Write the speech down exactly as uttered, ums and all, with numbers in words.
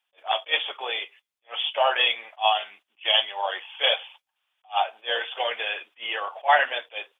Uh, basically, you know, starting on January fifth, uh, there's going to be a requirement that